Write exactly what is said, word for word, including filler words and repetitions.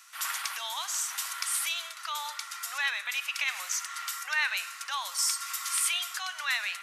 dos, cinco, nueve. Verifiquemos. nueve, dos, cinco, nueve.